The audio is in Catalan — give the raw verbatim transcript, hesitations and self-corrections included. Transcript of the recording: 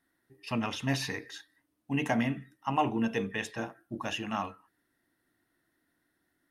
Són els més secs, únicament amb alguna tempesta ocasional.